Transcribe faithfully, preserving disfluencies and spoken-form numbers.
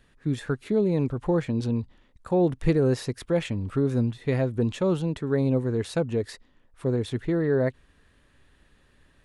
whose Herculean proportions and cold, pitiless expression prove them to have been chosen to reign over their subjects for their superior act.